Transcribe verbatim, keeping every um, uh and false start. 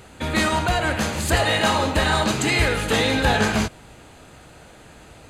Feel better, set it on down the tear stained letter.